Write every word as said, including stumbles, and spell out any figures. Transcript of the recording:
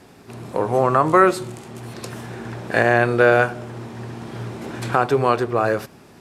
or whole numbers, and uh, how to multiply